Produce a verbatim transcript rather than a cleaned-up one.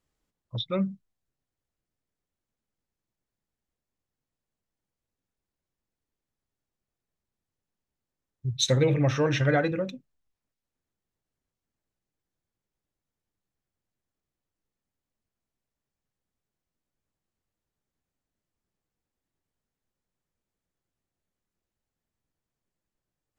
اصلا. بتستخدمه في المشروع اللي شغال عليه دلوقتي؟